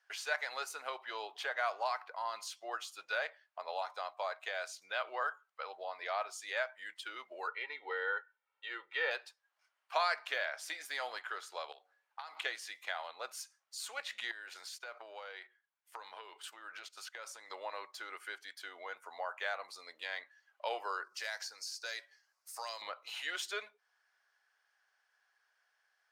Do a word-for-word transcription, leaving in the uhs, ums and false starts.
Your second listen, hope you'll check out Locked On Sports Today on the Locked On Podcast Network, available on the Odyssey app, YouTube, or anywhere you get podcasts. He's the only Chris Level. I'm Casey Cowan. Let's switch gears and step away from hoops. We were just discussing the one oh two to fifty-two win for Mark Adams and the gang over Jackson State. From Houston,